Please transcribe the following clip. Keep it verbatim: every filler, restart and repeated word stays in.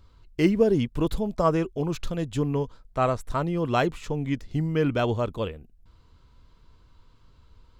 এইবারই প্রথম তাঁদের অনুষ্ঠানের জন্য তাঁরা স্থানীয় লাইভ সঙ্গীত হিম্মেল ব্যবহার করেন।